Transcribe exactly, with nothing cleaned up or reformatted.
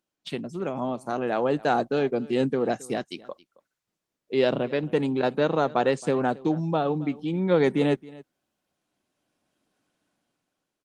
che, nosotros vamos a darle la vuelta a todo el continente eurasiático. Y de repente en Inglaterra aparece una tumba de un vikingo que tiene